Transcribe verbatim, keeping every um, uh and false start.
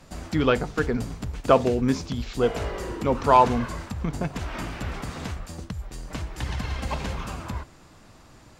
do like a freaking double Misty flip, no problem.